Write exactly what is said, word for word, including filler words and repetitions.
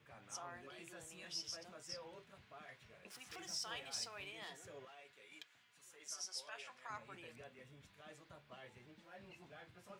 canal, mas assim a gente vai fazer outra parte, galera. If we put a sinusoid in, seu like aí, this is a special property. Aí, tá ligado? E a gente traz outra parte, a gente vai nos lugares que o pessoal